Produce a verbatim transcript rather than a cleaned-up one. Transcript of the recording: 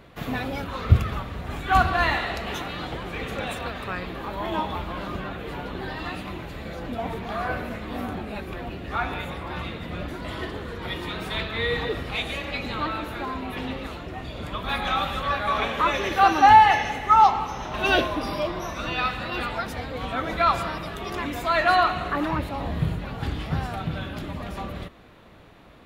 There we go. You slide up. I know I saw it.